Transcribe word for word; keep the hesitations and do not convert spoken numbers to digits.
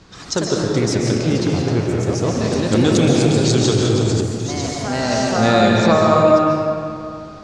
한참부터 배팅했었던 케이지 마트를 비롯해서 몇 년 정도 기술적으로 네, 네, 우선